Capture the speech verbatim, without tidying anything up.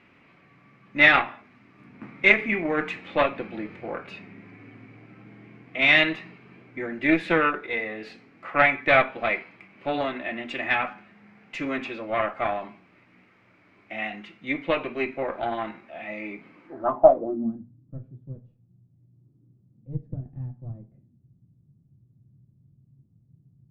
Now, if you were to plug the bleed port and your inducer is cranked up like pulling an inch and a half, two inches of water column, and you plug the bleed port on a one point one one pressure switch, it's going to act like